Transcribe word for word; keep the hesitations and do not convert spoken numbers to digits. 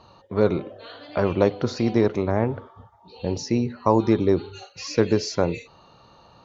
Well, I would like to see their land and see how they live, said his son.